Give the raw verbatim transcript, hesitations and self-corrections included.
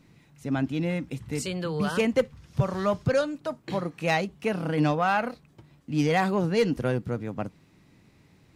se mantiene este, Sin duda. vigente por lo pronto porque hay que renovar liderazgos dentro del propio partido.